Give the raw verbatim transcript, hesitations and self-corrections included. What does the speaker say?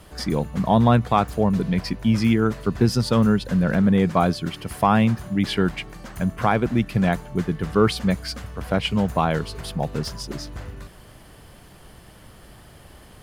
Seal, an online platform that makes it easier for business owners and their M and A advisors to find, research, and privately connect with a diverse mix of professional buyers of small businesses.